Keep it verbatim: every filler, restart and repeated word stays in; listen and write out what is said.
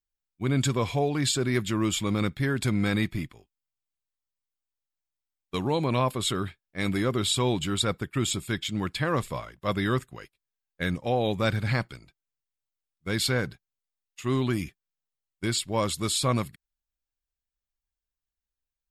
went into the holy city of Jerusalem and appeared to many people. The Roman officer and the other soldiers at the crucifixion were terrified by the earthquake and all that had happened. They said, "Truly, this was the Son of God."